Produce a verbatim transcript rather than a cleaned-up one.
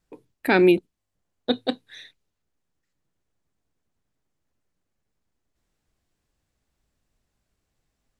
Camila.